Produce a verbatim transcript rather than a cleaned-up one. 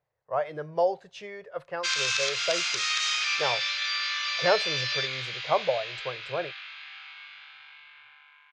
right? In the multitude of counselors, there is safety. Now, counselors are pretty easy to come by in twenty twenty.